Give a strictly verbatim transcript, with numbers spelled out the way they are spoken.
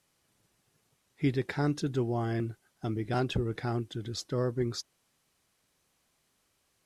He decanted the wine and began to recount the disturbing story.